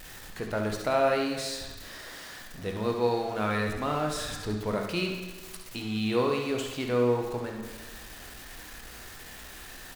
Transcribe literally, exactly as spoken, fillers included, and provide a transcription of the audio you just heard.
¿Qué tal estáis? De nuevo, una vez más, estoy por aquí y hoy os quiero comentar